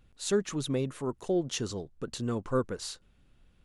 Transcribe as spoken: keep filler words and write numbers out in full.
Search was made for a cold chisel, but to no purpose.